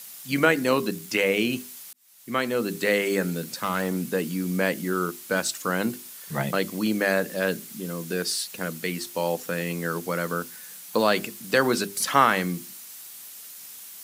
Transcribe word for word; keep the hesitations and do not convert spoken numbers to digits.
you might know the day, you might know the day and the time that you met your best friend. Right. Like we met at, you know, this kind of baseball thing or whatever. But like there was a time